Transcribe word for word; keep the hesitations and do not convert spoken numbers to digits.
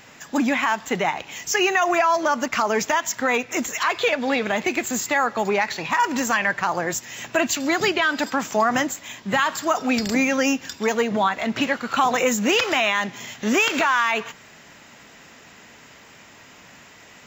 Well, you have today. So, you know, we all love the colors. That's great. It's, I can't believe it. I think it's hysterical we actually have designer colors, but it's really down to performance. That's what we really, really want. And Peter Coccolo is the man, the guy.